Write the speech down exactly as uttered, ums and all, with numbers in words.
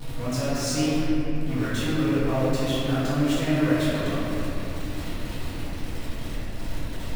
Once out to sea, you are too good a politician not to understand direction.